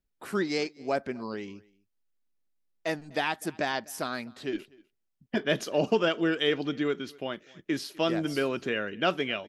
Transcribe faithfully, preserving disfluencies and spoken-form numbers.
create weaponry, and that's a bad sign too. That's all that we're able to do at this point is fund yes. the military, nothing else.